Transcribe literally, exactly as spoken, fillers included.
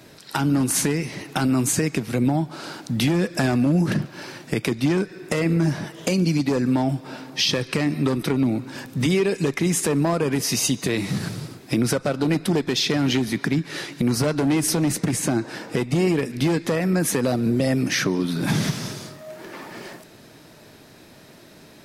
annoncer, annoncer que vraiment Dieu est amour et que Dieu aime individuellement chacun d'entre nous. Dire le Christ est mort et ressuscité. Il nous a pardonné tous les péchés en Jésus-Christ. Il nous a donné son Esprit Saint. Et dire Dieu t'aime, c'est la même chose.